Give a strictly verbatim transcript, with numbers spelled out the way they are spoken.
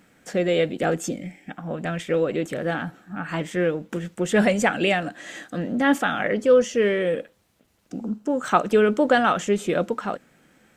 催的也比较紧，然后当时我就觉得啊，还是不是不是很想练了，嗯，但反而就是不考，就是不跟老师学，不考。